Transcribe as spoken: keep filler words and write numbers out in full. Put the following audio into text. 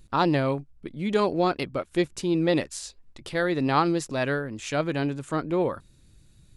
I know, but you don't want it but fifteen minutes to carry the anonymous letter and shove it under the front door.